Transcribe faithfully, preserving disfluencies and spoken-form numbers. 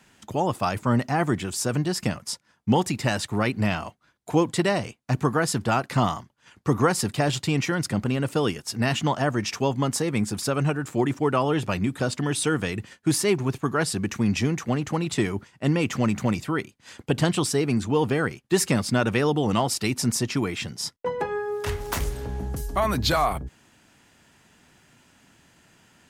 Qualify for an average of seven discounts. Multitask right now. Quote today at Progressive dot com. Progressive Casualty Insurance Company and Affiliates. National average twelve-month savings of seven hundred forty-four dollars by new customers surveyed who saved with Progressive between June twenty twenty-two and May twenty twenty-three. Potential savings will vary. Discounts not available in all states and situations. On the job.